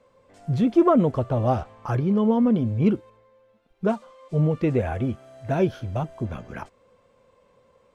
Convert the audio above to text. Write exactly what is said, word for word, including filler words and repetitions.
じゅうきゅうばんの方はありのままに見るが表であり、大飛バックが裏。